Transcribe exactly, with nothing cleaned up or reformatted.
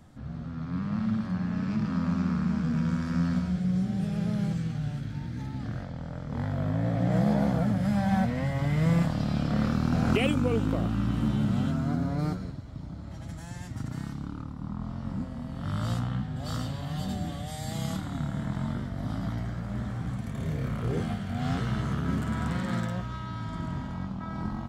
Gyerünk magukkal!